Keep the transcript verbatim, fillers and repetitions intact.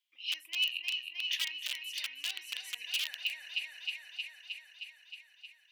His name, his name translates to Moses and Aaron.